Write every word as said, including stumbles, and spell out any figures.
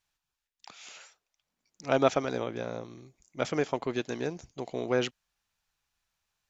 Ouais, ma femme, elle aimerait bien. Ma femme est franco-vietnamienne, donc on voyage.